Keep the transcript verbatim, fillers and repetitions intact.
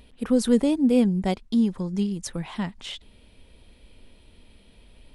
It was within them that evil deeds were hatched.